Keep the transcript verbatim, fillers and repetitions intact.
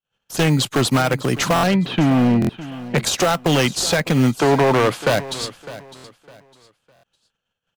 things prismatically, trying to extrapolate second and third order effects